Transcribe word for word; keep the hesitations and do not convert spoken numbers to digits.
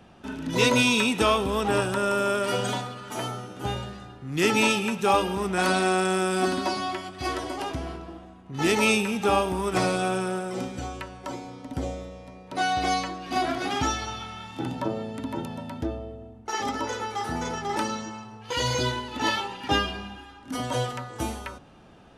نمیدانم نمیدانم نمیدانم